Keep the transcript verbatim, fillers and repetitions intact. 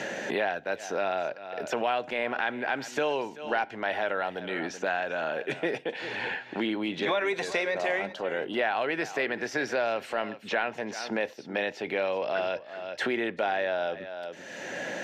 Yeah, that's uh, it's a wild game. I'm I'm still wrapping my head around the news that uh, we we. Just, you want to read the statement, uh, Terry? On Twitter. Yeah, I'll read the statement. This is uh, from Jonathan Smith minutes ago, uh, tweeted by. Uh,